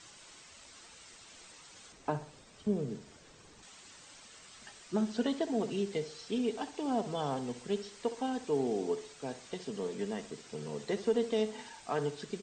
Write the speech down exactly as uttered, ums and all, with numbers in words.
あ、うん。まあ、それでもいいですし、あとは、まあ、あの、クレジットカードを使って、そのユナイテッドの、で、それで、あの、次